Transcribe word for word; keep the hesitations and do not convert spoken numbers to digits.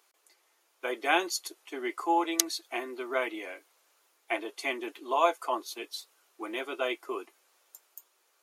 They danced to recordings and the radio, and attended live concerts whenever they could.